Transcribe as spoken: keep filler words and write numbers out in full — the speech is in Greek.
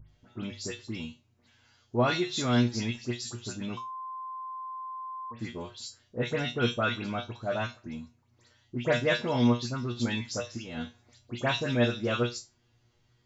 του νηστευτή. Ο Άγιος Ιωάννης γεννήθηκε στην Κωνσταντινούπολη. Έκανε το επάγγελμα του χαράκτη. Η καρδιά του όμως ήταν δοσμένη στα θεία και κάθε μέρα διάβασε